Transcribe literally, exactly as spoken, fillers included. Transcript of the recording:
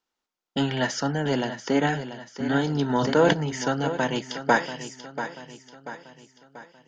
En la zona delantera no hay ni motor ni zona para equipajes.